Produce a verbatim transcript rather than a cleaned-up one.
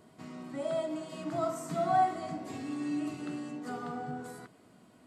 Venimos hoy bendito.